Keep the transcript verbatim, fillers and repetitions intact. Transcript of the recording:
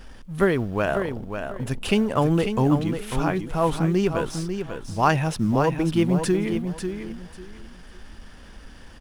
Very well. Very well. The king only the king owed only you five thousand levers. Why has more been given to you?